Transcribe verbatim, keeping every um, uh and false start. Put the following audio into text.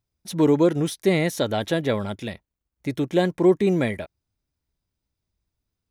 त्याच बरोबर नुस्तें हें सदांच्या जेवणांतलें. तितूंतल्यान प्रोटीन मेळटा.